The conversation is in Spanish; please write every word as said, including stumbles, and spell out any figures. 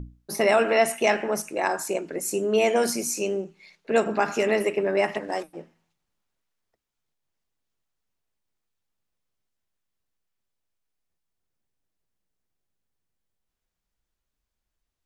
Me gustaría volver a esquiar como esquiaba siempre, sin miedos y sin preocupaciones de que me voy a hacer daño.